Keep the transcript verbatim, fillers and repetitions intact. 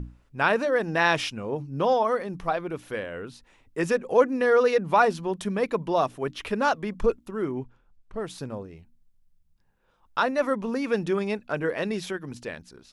Neither in national nor in private affairs is it ordinarily advisable to make a bluff which cannot be put through personally. I never believe in doing it under any circumstances.